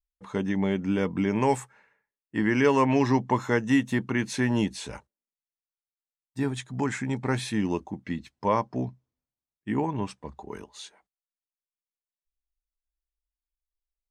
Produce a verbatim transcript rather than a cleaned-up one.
необходимое для блинов, и велела мужу походить и прицениться. Девочка больше не просила купить папу, и он успокоился.